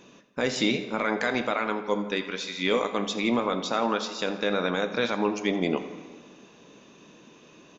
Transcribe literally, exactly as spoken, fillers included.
Així, arrencant i parant amb compte i precisió, aconseguim avançar una seixantena de metres amb uns vint minuts.